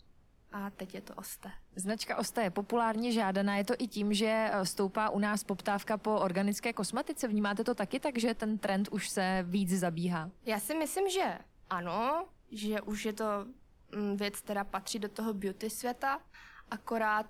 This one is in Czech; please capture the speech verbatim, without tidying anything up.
A teď je to Oste. Značka Oste je populárně žádaná, je to i tím, že stoupá u nás poptávka po organické kosmetice. Vnímáte to taky tak, že ten trend už se víc zabíhá? Já si myslím, že ano, že už je to věc, která patří do toho beauty světa, akorát